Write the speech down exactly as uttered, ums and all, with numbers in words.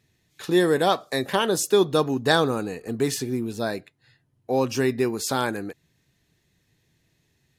clear it up and kind of still doubled down on it and basically was like, all Dre did was sign him.